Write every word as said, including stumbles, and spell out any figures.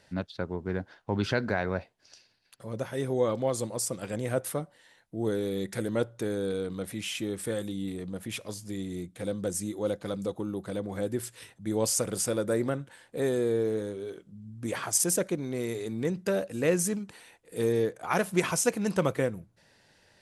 نفسك وكده، هو بيشجع الواحد. هو ده حقيقي، هو معظم اصلا اغانيه هادفه وكلمات، آه، مفيش فعلي، مفيش قصدي كلام بذيء ولا الكلام ده كله، كلامه هادف بيوصل رساله دايما. آه، بيحسسك ان ان انت لازم، آه، عارف، بيحسسك ان انت مكانه.